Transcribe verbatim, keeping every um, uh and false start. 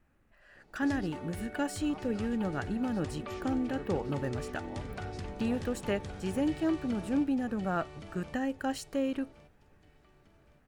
かなり難しいというのが今の実感だと述べました。理由として、事前キャンプの準備などが具体化している